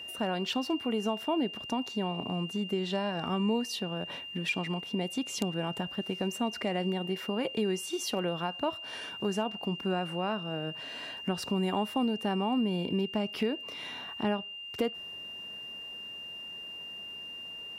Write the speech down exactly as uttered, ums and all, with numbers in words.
Alors une chanson pour les enfants, mais pourtant qui en, en dit déjà un mot sur le changement climatique, si on veut l'interpréter comme ça, en tout cas l'avenir des forêts, et aussi sur le rapport aux arbres qu'on peut avoir euh, lorsqu'on est enfant notamment, mais, mais pas que. Alors peut-être